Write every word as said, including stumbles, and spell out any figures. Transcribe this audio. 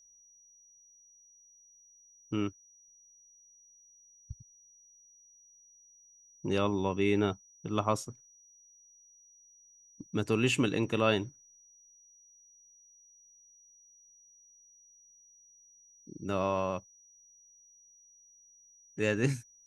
مم. يلا بينا. إيه اللي حصل؟ ما تقوليش من الانكلاين. ده دي, دي